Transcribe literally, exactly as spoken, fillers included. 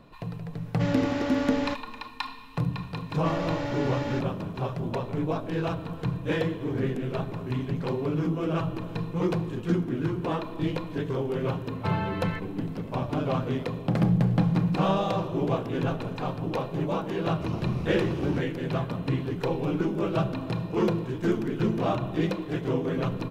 Ta-wa-ri-la, ta-wa-ri-wa-ri-la, hey-go-hey-la, really-go-a-loo-a-la, boot-a-doo-a-loo-ba, eat-a-go-a-la, we-ka-pa-a-la-hey. Ta-wa-ri-la, ta-wa-ri-wa-ri-la, hey-go-hey-la, really-go-a-loo-a-la, boot-a-doo-a-loo-ba, eat-a-go-a-la.